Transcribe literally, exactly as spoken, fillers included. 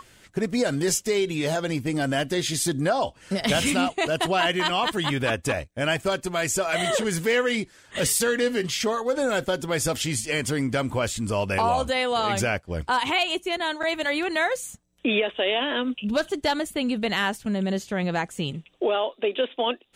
Could it be on this day? Do you have anything on that day? She said, no, that's not, that's why I didn't offer you that day. And I thought to myself, I mean, she was very assertive and short with it. And I thought to myself, she's answering dumb questions all day all long. All day long. Exactly. Uh, hey, it's Anna on Raven. Are you a nurse? Yes, I am. What's the dumbest thing you've been asked when administering a vaccine? Well, they just want